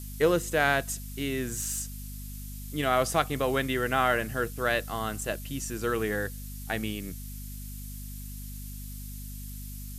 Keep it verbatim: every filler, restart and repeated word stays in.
Illistadt is, you know, I was talking about Wendy Renard and her threat on set pieces earlier. I mean,